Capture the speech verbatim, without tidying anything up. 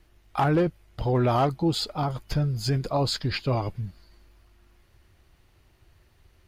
Alle "Prolagus"-Arten sind ausgestorben.